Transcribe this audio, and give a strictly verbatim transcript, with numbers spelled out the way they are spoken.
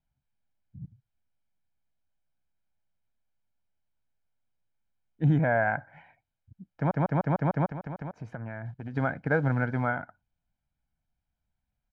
Iya, cuma cuma cuma cuma cuma cuma cuma cuma sistemnya. Jadi cuma kita benar-benar cuma